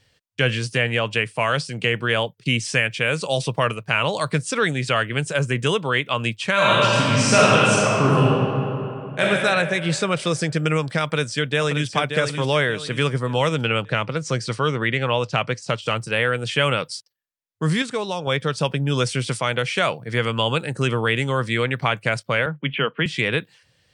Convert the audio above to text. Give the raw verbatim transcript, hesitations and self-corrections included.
Judges Danielle J. Forrest and Gabriel P. Sanchez, also part of the panel, are considering these arguments as they deliberate on the challenge to the settlement's approval. And with that, I thank you so much for listening to Minimum Competence, your daily news podcast for lawyers. If you're looking for more than Minimum Competence, links to further reading on all the topics touched on today are in the show notes. Reviews go a long way towards helping new listeners to find our show. If you have a moment and can leave a rating or review on your podcast player, we'd sure appreciate it.